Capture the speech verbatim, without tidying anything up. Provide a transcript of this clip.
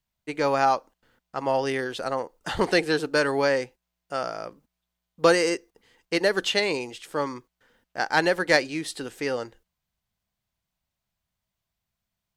to go out, I'm all ears. I don't I don't think there's a better way. Uh, but it it never changed from, I never got used to the feeling.